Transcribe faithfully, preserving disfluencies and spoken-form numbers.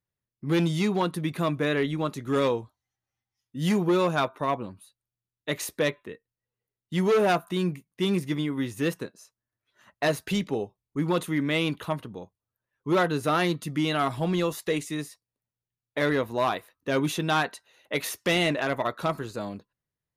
When you want to become better, you want to grow, you will have problems. Expect it. You will have thing, things giving you resistance. As people, we want to remain comfortable. We are designed to be in our homeostasis area of life, that we should not expand out of our comfort zone.